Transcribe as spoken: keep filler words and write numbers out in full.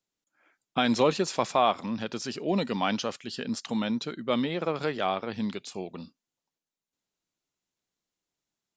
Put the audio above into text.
Ein solches Verfahren hätte sich ohne gemeinschaftliche Instrumente über mehrere Jahre hingezogen.